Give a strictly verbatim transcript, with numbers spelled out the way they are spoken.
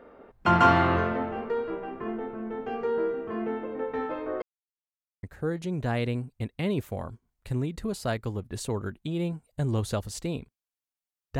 Encouraging dieting in any form can lead to a cycle of disordered eating and low self-esteem.